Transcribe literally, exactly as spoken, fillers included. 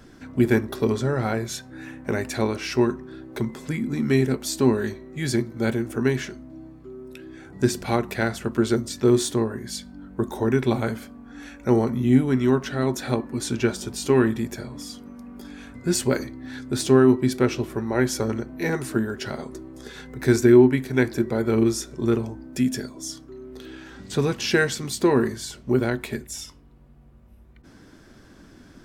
We then close our eyes, and I tell a short, completely made-up story using that information. This podcast represents those stories, recorded live, and I want you and your child's help with suggested story details. This way, the story will be special for my son and for your child, because they will be connected by those little details. So let's share some stories with our kids.